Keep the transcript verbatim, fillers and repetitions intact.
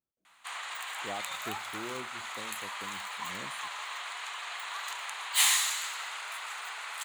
Quatro pessoas estão tocando instrumentos.